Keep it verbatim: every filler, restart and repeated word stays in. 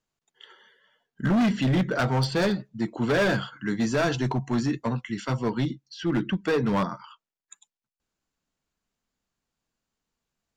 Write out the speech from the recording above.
Louis-Philippe avançait, découvert, le visage décomposé entre les favoris sous le toupet noir.